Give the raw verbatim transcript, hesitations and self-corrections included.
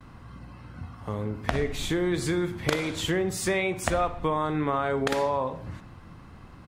Hung pictures of patron saints up on my wall.